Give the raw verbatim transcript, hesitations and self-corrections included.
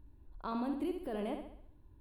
आमंत्रित करण्यात